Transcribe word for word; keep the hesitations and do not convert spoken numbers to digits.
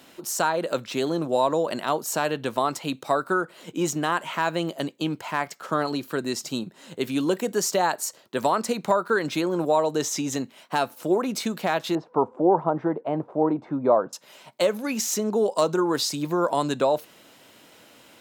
outside of Jalen Waddle and outside of Devontae Parker is not having an impact currently for this team. If you look at the stats, Devontae Parker and Jalen Waddle this season have forty-two catches for four hundred forty-two yards. Every single other receiver on the Dolphins